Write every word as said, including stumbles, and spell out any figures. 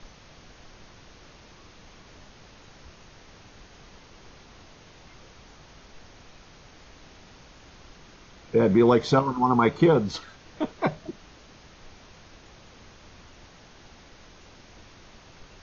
Yeah, it'd be like selling one of my kids.